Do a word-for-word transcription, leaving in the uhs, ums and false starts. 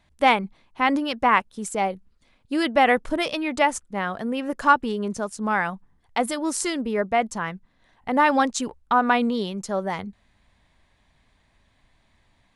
Then, handing it back, he said, "You had better put it in your desk now and leave the copying until tomorrow, as it will soon be your bedtime, and I want you on my knee until then."